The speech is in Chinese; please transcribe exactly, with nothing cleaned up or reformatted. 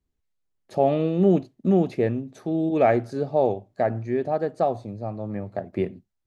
从目目前出来之后，感觉它在造型上都没有改变。